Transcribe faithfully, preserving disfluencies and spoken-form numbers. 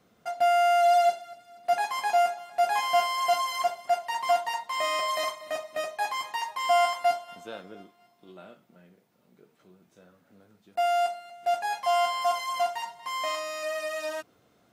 Is that a little loud? Maybe I'm going to pull it down a little.